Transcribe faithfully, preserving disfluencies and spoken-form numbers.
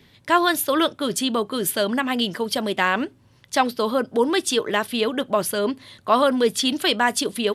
cao hơn số lượng cử tri bầu cử sớm năm hai nghìn không trăm mười tám. Trong số hơn bốn mươi triệu lá phiếu được bỏ sớm, có hơn mười chín phẩy ba triệu phiếu